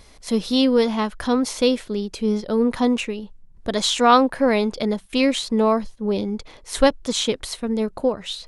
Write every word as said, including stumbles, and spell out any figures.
so he would have come safely to his own country. But a strong current and a fierce north wind swept the ships from their course.